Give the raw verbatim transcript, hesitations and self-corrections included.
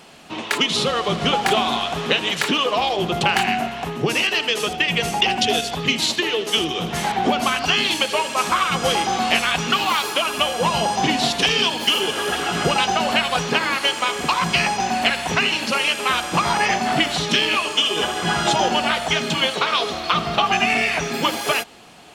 We serve a good God, and he's good all the time. When enemies are digging ditches, he's still good. When my name is on the highway, and I know I've done no wrong, he's still good. When I don't have a dime in my pocket, and pains are in my body, he's still good. So when I get to his house, I'm coming in with thanks.